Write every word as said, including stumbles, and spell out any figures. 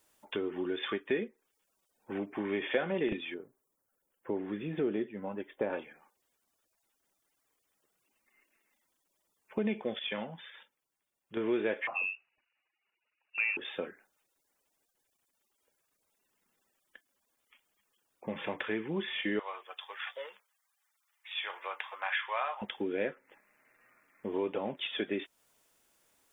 Quand vous le souhaitez, vous pouvez fermer les yeux pour vous isoler du monde extérieur. Prenez conscience de vos appuis au sol. Concentrez-vous sur votre front, sur votre mâchoire entrouverte, vos dents qui se dessinent.